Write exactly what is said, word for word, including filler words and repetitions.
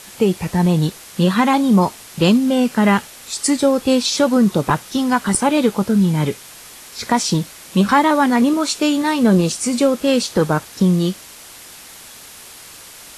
っていたために、三原にも連盟から出場停止処分と罰金が課されることになる。しかし、三原は何もしていないのに出場停止と罰金に